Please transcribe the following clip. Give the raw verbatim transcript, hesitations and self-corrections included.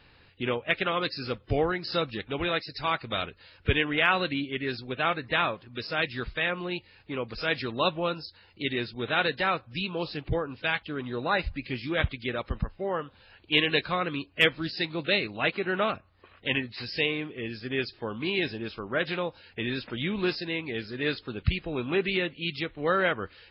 You know, economics is a boring subject. Nobody likes to talk about it. But in reality, it is without a doubt, besides your family, you know, besides your loved ones, it is without a doubt the most important factor in your life because you have to get up and perform in an economy every single day, like it or not. And it's the same as it is for me, as it is for Reginald, it is for you listening, as it is for the people in Libya, Egypt, wherever.